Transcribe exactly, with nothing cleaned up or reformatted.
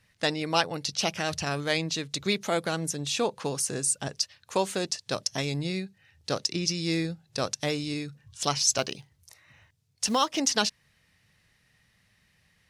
then you might want to check out our range of degree programmes and short courses at crawford.anu.edu.au slash study. To mark international